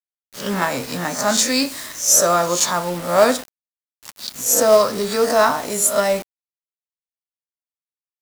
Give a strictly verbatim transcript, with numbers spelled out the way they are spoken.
in my in my country, so I will travel abroad. So the yoga is like